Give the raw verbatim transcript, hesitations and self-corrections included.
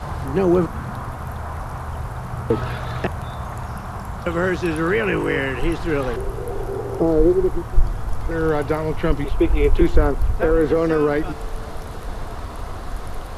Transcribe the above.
No, we've... of hers is really weird. He's thrilling. Uh, even if you hear uh, Donald Trump, he's speaking in Tucson, Arizona, right?